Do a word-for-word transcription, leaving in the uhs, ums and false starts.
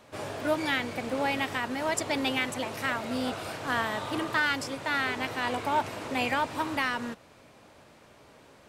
ร่วมงานกันด้วยนะคะไม่ว่าจะเป็นในงานแถลงข่าวมีพี่น้ำตาลชลิตานะคะแล้วก็ในรอบห้องดำ